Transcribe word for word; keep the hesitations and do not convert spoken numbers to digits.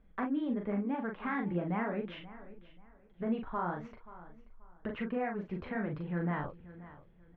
I mean that there never can be a marriage." Then he paused, but Tregear was determined to hear him out.